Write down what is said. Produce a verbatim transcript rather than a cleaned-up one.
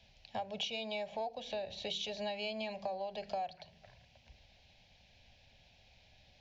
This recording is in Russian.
Обучение фокуса с исчезновением колоды карт.